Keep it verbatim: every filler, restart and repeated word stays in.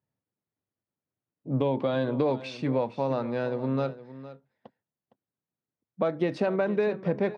Dog aynen. Dog, Shiba falan yani bunlar. Bak geçen ben de Pepe